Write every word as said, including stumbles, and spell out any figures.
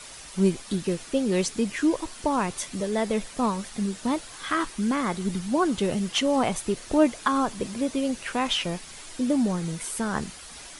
With eager fingers they drew apart the leather thongs and went half mad with wonder and joy as they poured out the glittering treasure in the morning sun.